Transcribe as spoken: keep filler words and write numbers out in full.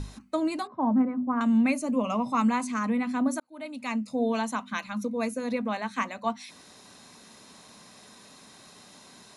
ตรงนี้ต้องขออภัยในความไม่สะดวกแล้วก็ความล่าช้าด้วยนะคะ เมื่อสักครู่ได้มีการโทรศัพท์หาทางซูเปอร์ไวเซอร์เรียบร้อยแล้วค่ะ แล้วก็